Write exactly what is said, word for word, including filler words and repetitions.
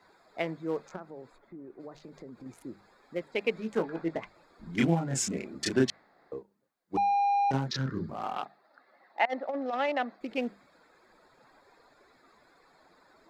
and your travels to Washington, D C. Let's take a detour. We'll be back. You are listening to the show with Charuma. And online, I'm speaking